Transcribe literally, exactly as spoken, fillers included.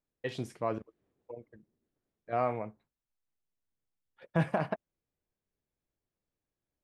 Nations quasi. Ja, Mann.